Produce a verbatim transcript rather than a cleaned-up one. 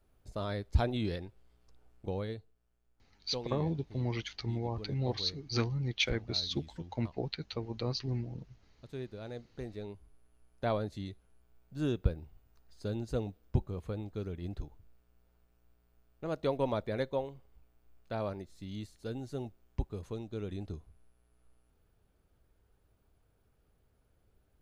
Знає参議員我 Справу допоможуть втамувати морси, зелений чай без цукру, компоти та вода з лимоном.